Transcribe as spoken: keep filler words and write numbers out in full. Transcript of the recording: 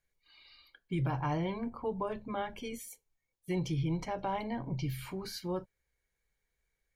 Wie bei allen Koboldmakis sind die Hinterbeine und die Fußwurzeln